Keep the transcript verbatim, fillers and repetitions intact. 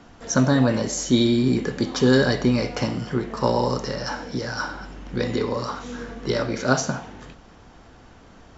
Sometimes when I see the picture, I think I can recall that, yeah, when they were they are with us lah.